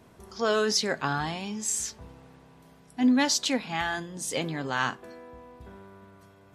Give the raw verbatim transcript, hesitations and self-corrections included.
Close your eyes and rest your hands in your lap.